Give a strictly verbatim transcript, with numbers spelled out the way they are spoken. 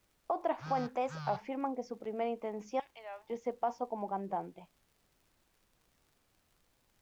Otras fuentes afirman que su primera intención era abrirse paso como cantante.